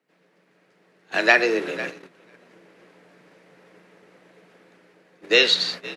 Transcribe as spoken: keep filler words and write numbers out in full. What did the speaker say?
And that is the meaning. This